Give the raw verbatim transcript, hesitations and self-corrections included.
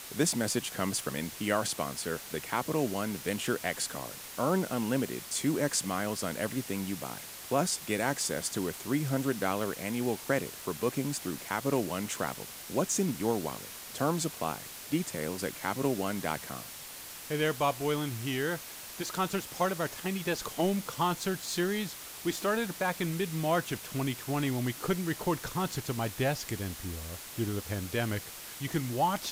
This message comes from N P R sponsor, the Capital One Venture X Card. Earn unlimited two X miles on everything you buy. Plus, get access to a three hundred dollars annual credit for bookings through Capital One Travel. What's in your wallet? Terms apply. Details at Capital One dot com. Hey there, Bob Boilen here. This concert's part of our Tiny Desk Home Concert Series. We started it back in mid-March of twenty twenty when we couldn't record concerts at my desk at N P R due to the pandemic. You can watch